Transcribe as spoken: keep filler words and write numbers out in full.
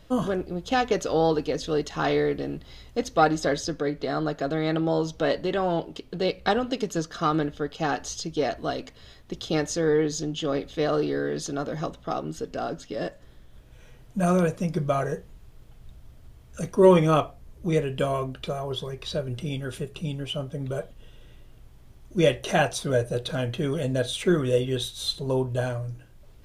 Oh. When when a cat gets old, it gets really tired and its body starts to break down like other animals, but they don't they I don't think it's as common for cats to get like the cancers and joint failures and other health problems that dogs get. Now that I think about it, like growing up, we had a dog till I was like seventeen or fifteen or something, but we had cats at that time too, and that's true. They just slowed down.